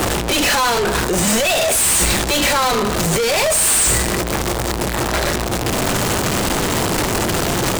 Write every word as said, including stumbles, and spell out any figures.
become this, become this.